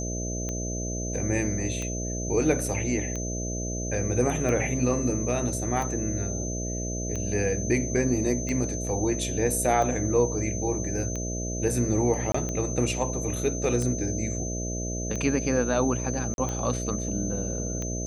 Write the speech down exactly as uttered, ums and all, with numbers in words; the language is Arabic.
تمام ماشي. بقول لك صحيح، آه، ما دام احنا رايحين لندن بقى، انا سمعت ان ال- البيج بان هناك دي ما تتفوتش، اللي هي الساعة العملاقة دي، البرج ده لازم نروح. ها لو انت مش حاطه في الخطة لازم تضيفه. ده كده كده ده اول حاجة هنروحها اصلا في ال